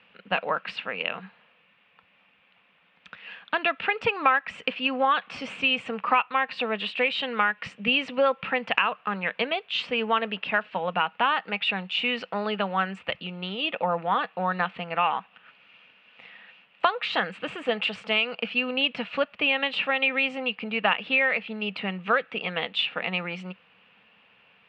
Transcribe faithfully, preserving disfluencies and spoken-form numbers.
that works for you. Under printing marks, if you want to see some crop marks or registration marks, these will print out on your image, so you want to be careful about that. Make sure and choose only the ones that you need or want, or nothing at all. Functions, this is interesting. If you need to flip the image for any reason, you can do that here. If you need to invert the image for any reason,